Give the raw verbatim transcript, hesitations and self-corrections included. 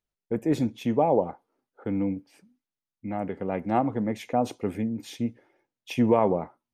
Het is een Chihuahua, genoemd naar de gelijknamige Mexicaanse provincie Chihuahua.